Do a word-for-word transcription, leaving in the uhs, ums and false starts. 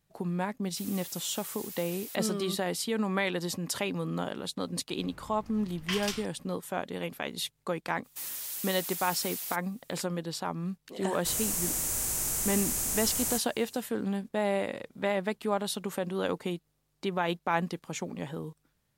kunne mærke medicinen efter så få dage. Altså, mm. de, så jeg siger normalt, at det er sådan tre måneder eller sådan noget. Den skal ind i kroppen, lige virke og sådan noget, før det rent faktisk går i gang. Men at det bare sagde bang, altså med det samme. Det er ja. jo også helt vildt. Men hvad skete der så efterfølgende? Hvad, hvad, hvad gjorde der så, du fandt ud af, okay, det var ikke bare en depression, jeg havde?